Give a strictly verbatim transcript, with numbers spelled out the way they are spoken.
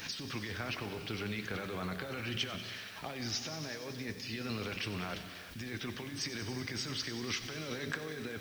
supruge haškog optuženika Radovana Karadžića, a iz stana je odnijet jedan računar. Direktor policije Republike Srpske Uroš Pena rekao je da je